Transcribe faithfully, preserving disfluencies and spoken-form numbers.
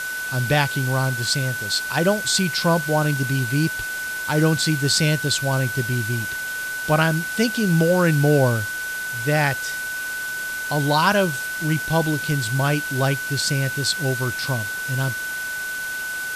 on backing Ron DeSantis. I don't see Trump wanting to be Veep. I don't see DeSantis wanting to be Veep. But I'm thinking more and more that a lot of Republicans might like DeSantis over Trump. And I'm